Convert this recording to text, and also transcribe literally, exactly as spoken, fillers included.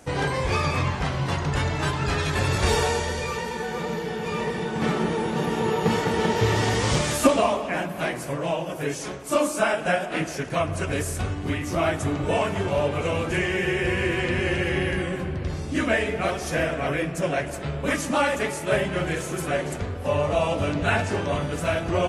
So long and thanks for all the fish. So sad that it should come to this. We tried to warn you all, but oh dear, you may not share our intellect, which might explain your disrespect for all the natural wonders that grow.